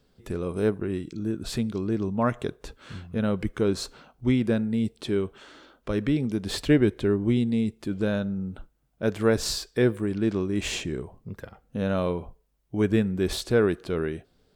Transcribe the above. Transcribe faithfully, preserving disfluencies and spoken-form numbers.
of every little, single little market, mm-hmm. you know, because we then need to, by being the distributor, we need to then address every little issue, okay. you know, within this territory.